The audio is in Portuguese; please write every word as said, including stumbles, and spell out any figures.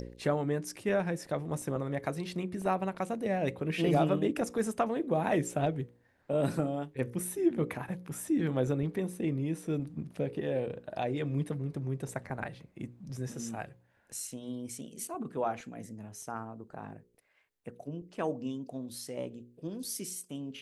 Tinha momentos que a Raíssa ficava uma semana na minha casa e a gente nem pisava na casa dela. E quando eu chegava, meio Uhum. que as coisas estavam iguais, sabe? Aham. É possível, cara, é possível, mas eu nem pensei nisso, porque aí é muita, muita, muita sacanagem e Hum, desnecessário. Sim, sim. E sabe o que eu acho mais engraçado, cara? É como que alguém consegue